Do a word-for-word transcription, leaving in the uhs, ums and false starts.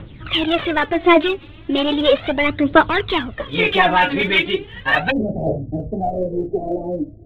खैरियत से वापस आ जाऊं, मेरे लिए इससे बड़ा तोहफा और क्या होगा। ये क्या बात हुई बेटी?